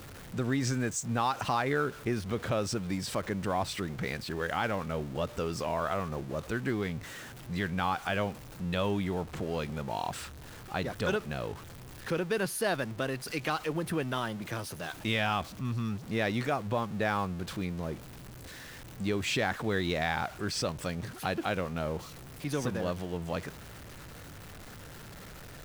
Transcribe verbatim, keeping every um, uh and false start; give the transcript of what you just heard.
the reason it's not higher is because of these fucking drawstring pants you're wearing. I don't know what those are. I don't know what they're doing. You're not, I don't know you're pulling them off. I yeah, don't know. Could have been a seven, but it's it got it went to a nine because of that. Yeah, mm-hmm. Yeah, you got bumped down between like, yo, Shaq, where you at, or something. I I don't know. He's over Some there. Level of like.